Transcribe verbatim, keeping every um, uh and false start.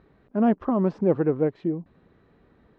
and I promise never to vex you.